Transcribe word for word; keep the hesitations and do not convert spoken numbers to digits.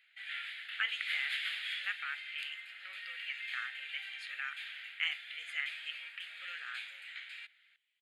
All'interno, nella parte nord-orientale dell'isola, è presente un piccolo lago.